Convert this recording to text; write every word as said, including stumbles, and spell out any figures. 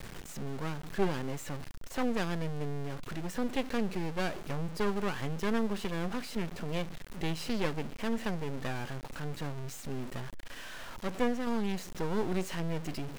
그 안에서 성장하는 능력, 그리고 선택한 교회가 영적으로 안전한 곳이라는 확신을 통해 내 실력은 향상된다라고 강조하고 있습니다. 어떤 상황에서도 우리 자녀들이